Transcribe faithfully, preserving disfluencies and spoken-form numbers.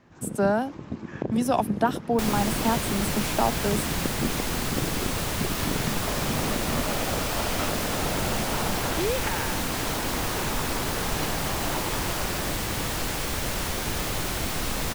wie so auf dem Dachboden meines Herzens gestaubt ist.